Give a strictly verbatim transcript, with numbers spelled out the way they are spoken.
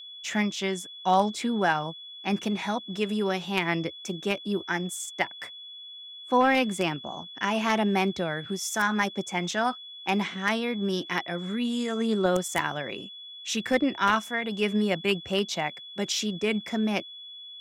trenches all too well and can help give you a hand to get you unstuck. For example, I had a mentor who saw my potential and hired me at a really low salary. She couldn't offer to give me a big paycheck, but she did commit